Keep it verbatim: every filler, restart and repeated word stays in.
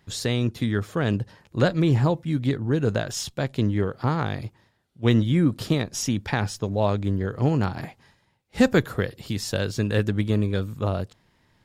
saying to your friend, let me help you get rid of that speck in your eye, when you can't see past the log in your own eye. Hypocrite, he says in, at the beginning of uh,